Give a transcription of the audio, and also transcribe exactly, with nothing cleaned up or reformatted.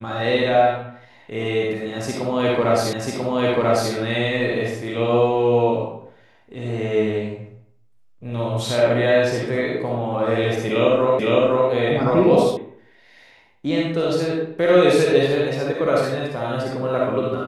madera, eh, tenía así como decoraciones, así como decoraciones estilo, eh, no sabría decirte como el estilo rock, estilo rock, eh, como antiguo. rocos. Y entonces, pero ese- ese- esas decoraciones estaban así como en la columna.